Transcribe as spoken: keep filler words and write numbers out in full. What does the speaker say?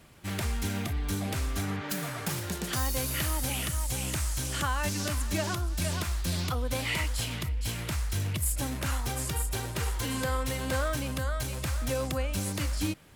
Heartache, heartache, heart was gold. Oh, they hurt you, it's stone cold. Lonely, lonely, lonely, you're wasted.